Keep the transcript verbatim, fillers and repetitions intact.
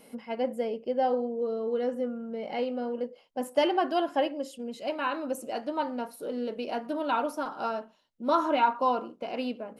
حاجات زي كده و- ولازم قايمة ولازم. بس تقريبا دول الخليج مش مش قايمة عامة، بس بيقدمها لنفسه اللي بيقدموا للعروسة آه، مهر عقاري تقريبا.